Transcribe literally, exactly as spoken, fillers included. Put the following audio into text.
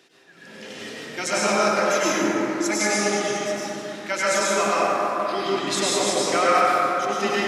Casa Santa Cachou, cinq cent mille, Casa Sopara, Jojo huit cent soixante-quatre, sont aidés